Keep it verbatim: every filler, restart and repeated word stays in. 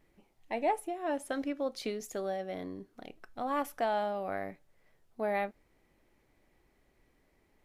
I guess, yeah, some people choose to live in like Alaska or wherever.